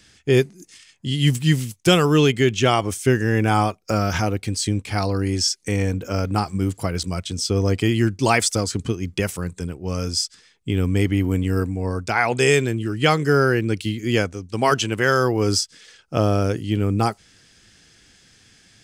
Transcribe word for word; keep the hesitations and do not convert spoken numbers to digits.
it you've you've done a really good job of figuring out uh, how to consume calories and uh, not move quite as much. And so like your lifestyle is completely different than it was, you know, maybe when you're more dialed in and you're younger and like, you, yeah, the, the margin of error was, uh, you know, not